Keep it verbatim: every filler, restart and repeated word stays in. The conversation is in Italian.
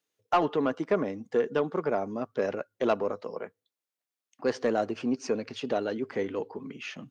automaticamente da un programma per elaboratore. Questa è la definizione che ci dà la U K Law Commission.